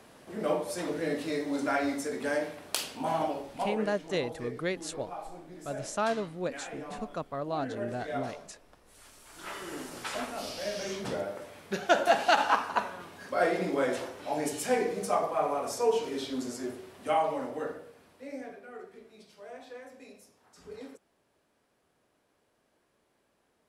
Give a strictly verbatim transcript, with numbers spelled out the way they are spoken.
You know, single-parent kid who was naive to the game. Mama, mama came that day to a great swamp, by the side of which we took up our lodging that night. But anyway, on his tape, he talked about a lot of social issues as if y'all weren't at work. He ain't had the nerve to pick these trash-ass beats to put emphasis.